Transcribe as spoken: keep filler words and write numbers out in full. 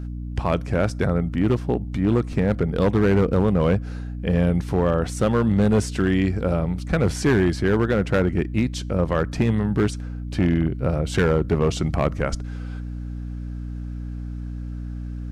podcast down in beautiful Beulah Camp in El Dorado, Illinois. And for our summer ministry um, kind of series here, we're going to try to get each of our team members to uh, share a devotion podcast.